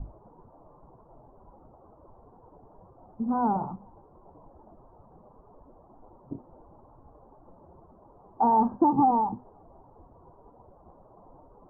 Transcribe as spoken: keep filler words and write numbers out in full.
हाँ। अ,